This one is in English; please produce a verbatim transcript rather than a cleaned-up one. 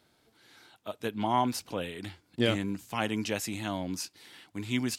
uh, that Moms played yeah. in Fighting Jesse Helms when he was